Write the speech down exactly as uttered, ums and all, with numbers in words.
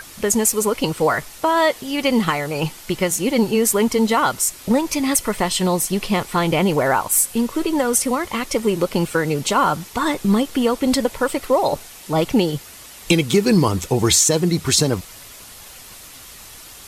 business was looking for. But you didn't hire me because you didn't use LinkedIn Jobs. LinkedIn has professionals you can't find anywhere else, including those who aren't actively looking for a new job, but might be open to the perfect role, like me. In a given month, over seventy percent of